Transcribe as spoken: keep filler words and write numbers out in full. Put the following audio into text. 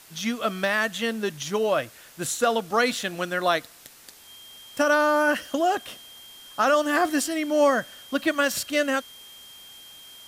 Could you imagine the joy, the celebration when they're like, ta-da, look, I don't have this anymore. Look at my skin. How